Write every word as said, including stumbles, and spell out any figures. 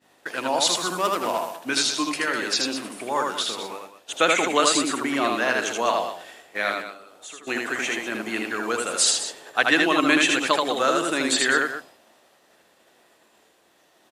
And also her mother-in-law, Missus Bucari, is in from Florida, so a special blessing for me on that as well. And certainly appreciate them being here with us. I did want to mention a couple of other things here.